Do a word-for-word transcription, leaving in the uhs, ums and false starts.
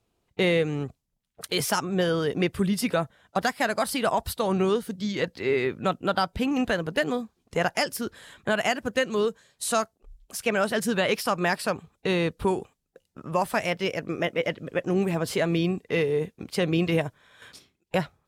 øh, sammen med, med politikere. Og der kan jeg da godt se, at der opstår noget, fordi at, øh, når, når der er penge indblandet på den måde, det er der altid, men når der er det på den måde, så skal man også altid være ekstra opmærksom øh, på, hvorfor er det, at, man, at, at nogen vil have mig til at mene, øh, til at mene det her. Ja.